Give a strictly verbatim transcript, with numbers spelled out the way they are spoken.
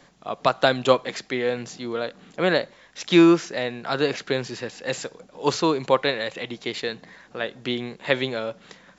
uh, part-time job experience you like I mean like skills and other experiences as as also important as education like being having a